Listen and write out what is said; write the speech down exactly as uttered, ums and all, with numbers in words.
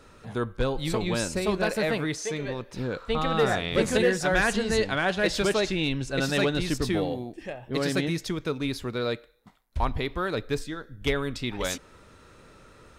They're built you, to you win. Say so that that's every thing. single time. Think of it as, think of it as imagine they imagine I switch like, two and then they like win the Super Bowl. Two, yeah. It's just like mean? these two with the Leafs where they're like on paper like this year guaranteed win.